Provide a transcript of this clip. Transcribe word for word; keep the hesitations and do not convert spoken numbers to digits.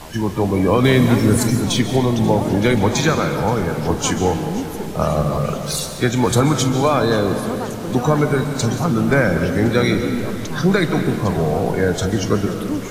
그리고 또 뭐 연예인들 중에서 특히 지코는 뭐 굉장히 멋지잖아요. 예, 멋지고. 아, 지금 뭐 젊은 친구가, 예, 녹화하면서 자주 봤는데 굉장히 상당히 똑똑하고, 예, 자기 주관대로